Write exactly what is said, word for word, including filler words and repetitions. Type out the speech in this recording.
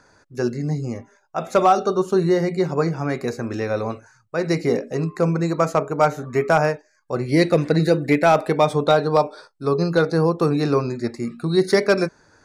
जल्दी नहीं है। अब सवाल तो दोस्तों ये है कि हाँ भाई हमें कैसे मिलेगा लोन। भाई देखिए, इन कंपनी के पास आपके पास डेटा है, और ये कंपनी जब डेटा आपके पास होता है, जब आप लॉगिन करते हो तो ये लोन नहीं देती, क्योंकि ये चेक कर लेते